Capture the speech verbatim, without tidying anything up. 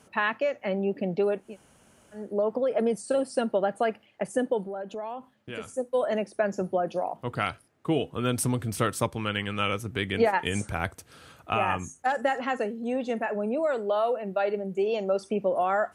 packet and you can do it locally. I mean, it's so simple. That's like a simple blood draw. Yeah. It's a simple, inexpensive blood draw. Okay, cool. And then someone can start supplementing, and that has a big in- yes. impact. Um, yes, that, that has a huge impact. When you are low in vitamin D, and most people are,